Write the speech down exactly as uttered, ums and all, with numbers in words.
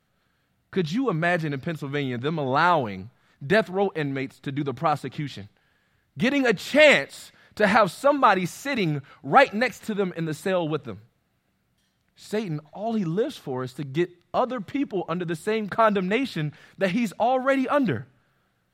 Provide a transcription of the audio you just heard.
Could you imagine in Pennsylvania them allowing death row inmates to do the prosecution, getting a chance to have somebody sitting right next to them in the cell with them? Satan, all he lives for is to get other people under the same condemnation that he's already under.